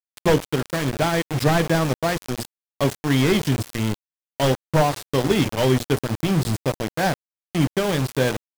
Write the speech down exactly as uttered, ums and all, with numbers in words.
folks that are trying to dive, drive down the prices of free agency all across the league, all these different teams and stuff like that. Steve Cohen said,